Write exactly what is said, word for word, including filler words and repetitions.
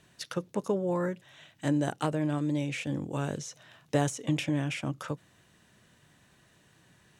Cookbook Award, and the other nomination was Best International Cook.